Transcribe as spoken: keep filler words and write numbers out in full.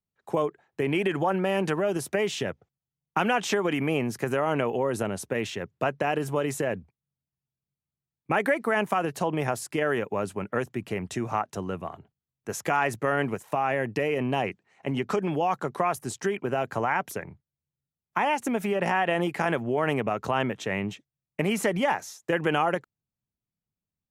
Quote, they needed one man to row the spaceship. I'm not sure what he means because there are no oars on a spaceship, but that is what he said. My great-grandfather told me how scary it was when Earth became too hot to live on. The skies burned with fire day and night, and you couldn't walk across the street without collapsing. I asked him if he had had any kind of warning about climate change, and he said yes, there'd been articles